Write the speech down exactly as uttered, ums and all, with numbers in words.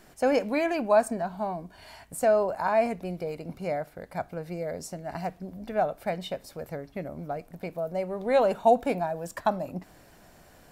So it really wasn't a home. So I had been dating Pierre for a couple of years, and I had developed friendships with her, you know, like the people, and they were really hoping I was coming.